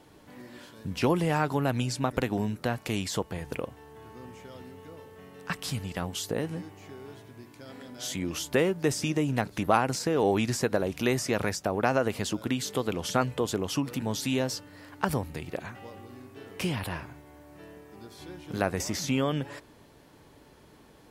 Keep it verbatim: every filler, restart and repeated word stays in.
Yo le hago la misma pregunta que hizo Pedro. ¿A quién irá usted? Si usted decide inactivarse o irse de la iglesia restaurada de Jesucristo de los santos de los últimos días, ¿a dónde irá? ¿Qué hará? La decisión